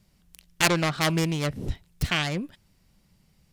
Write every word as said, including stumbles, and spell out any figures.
I don't know how manyth time.